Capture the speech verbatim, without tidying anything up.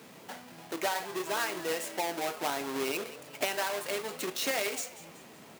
the guy who designed this foam or flying ring, and I was able to chase